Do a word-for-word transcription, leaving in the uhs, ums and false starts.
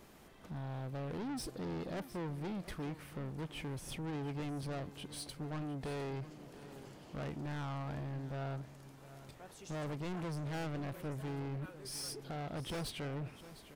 Uh, there is a F O V tweak for Witcher three. The game's out just one day right now, and uh, well, the game doesn't have an F O V uh, adjuster.